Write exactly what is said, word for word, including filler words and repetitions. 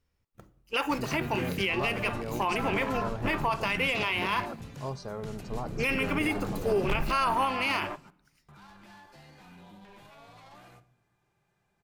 แล้วคุณจะให้ผมเสียเงินกับของที่ผมไม่ไม่พอใจได้ยังไงฮะเงินมันก็ไม่ใช่ถูกนะค่าห้องเนี่ย